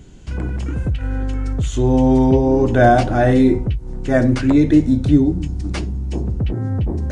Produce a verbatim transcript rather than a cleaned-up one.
so that I can create a E Q